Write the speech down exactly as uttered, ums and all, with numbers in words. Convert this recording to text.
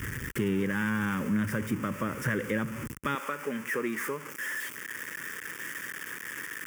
que era una salchipapa, o sea, era papa con chorizo